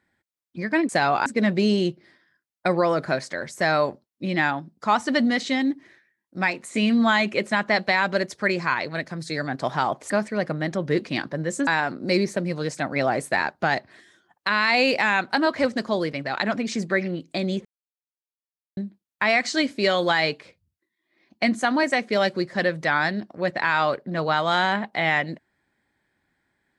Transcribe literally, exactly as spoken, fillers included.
you're going to, so it's going to be a roller coaster. So, you know, cost of admission might seem like it's not that bad, but it's pretty high when it comes to your mental health. Go through like a mental boot camp. And this is, um, maybe some people just don't realize that, but I, um, I'm okay with Nicole leaving though. I don't think she's bringing anything. I actually feel like in some ways, I feel like we could have done without Noella and